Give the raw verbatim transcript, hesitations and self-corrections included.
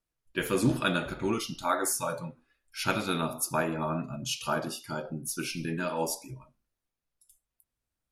Der Versuch einer katholischen Tageszeitung scheiterte nach zwei Jahren an Streitigkeiten zwischen den Herausgebern.